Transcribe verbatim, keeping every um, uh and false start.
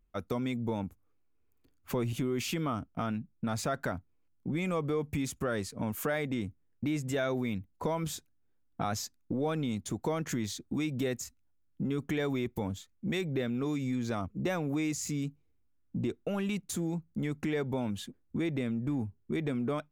atomic bomb. For Hiroshima and Nagasaki, win Nobel Peace Prize on Friday. This their win comes as warning to countries wey get nuclear weapons, make dem no use am. Dem wey see the only two nuclear bombs wey dem do, wey dem don